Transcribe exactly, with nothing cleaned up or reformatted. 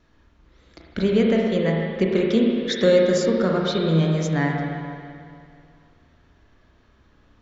Привет, Афина. Ты прикинь, что эта сука вообще меня не знает.